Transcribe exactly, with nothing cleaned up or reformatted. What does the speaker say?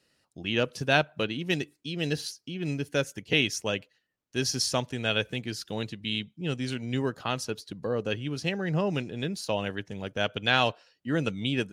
lead up to that. But even even if even if that's the case, like this is something that I think is going to be, you know, these are newer concepts to Burrow that he was hammering home and, and install and everything like that. But now you're in the meat of